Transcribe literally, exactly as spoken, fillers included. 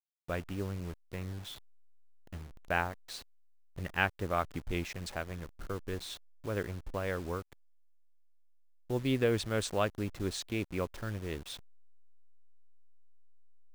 by dealing with things and facts and active occupations having a purpose, whether in play or work, will be those most likely to escape the alternatives.